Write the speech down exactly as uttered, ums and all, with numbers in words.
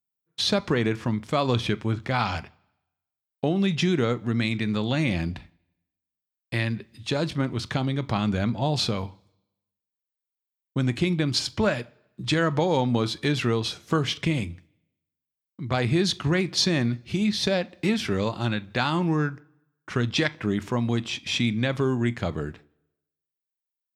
separated from fellowship with God. Only Judah remained in the land, and judgment was coming upon them also. When the kingdom split, Jeroboam was Israel's first king. By his great sin, he set Israel on a downward trajectory from which she never recovered.